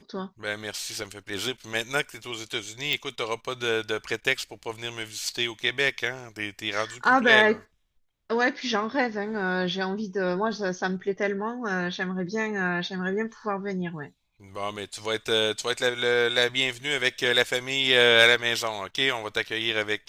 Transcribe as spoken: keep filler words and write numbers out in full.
pour toi. Ben merci, ça me fait plaisir. Puis maintenant que tu es aux États-Unis, écoute, t'auras pas de, de prétexte pour pas venir me visiter au Québec, hein? T'es, t'es rendu plus Ah près, là. ben ouais, puis j'en rêve, hein, euh, j'ai envie de. Moi, ça, ça me plaît tellement. Euh, j'aimerais bien, euh, j'aimerais bien pouvoir venir, ouais. Bon, mais tu vas être, euh, tu vas être la, la- la bienvenue avec euh, la famille euh, à la maison, OK? On va t'accueillir avec